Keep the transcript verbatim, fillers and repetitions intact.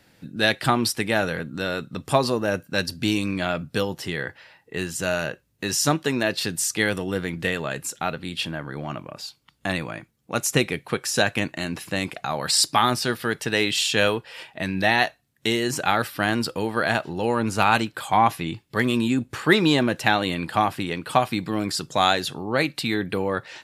that comes together. The the puzzle that that's being uh, built here is uh, is something that should scare the living daylights out of each and every one of us. Anyway, let's take a quick second and thank our sponsor for today's show, and that is our friends over at Lorenzotti Coffee, bringing you premium Italian coffee and coffee brewing supplies right to your door.